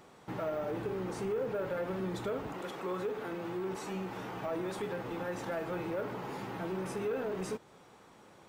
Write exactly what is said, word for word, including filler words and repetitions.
Uh, you can see here the driver is installed. Just close it and you will see a U S B device driver here. As you can see here, this is